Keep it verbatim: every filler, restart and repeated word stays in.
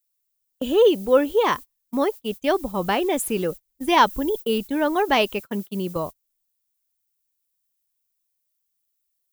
হেই বঢ়িয়া! মই কেতিয়াও ভবাই নাছিলো যে আপুনি এইটো ৰঙৰ বাইক এখন কিনিব।